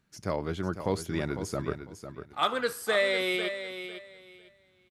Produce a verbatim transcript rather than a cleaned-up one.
Television. We're television. close to the end of December. End of December. I'm gonna say